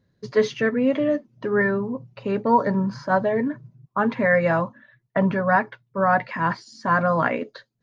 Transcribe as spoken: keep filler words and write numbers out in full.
It is distributed through cable in southern Ontario and direct broadcast satellite.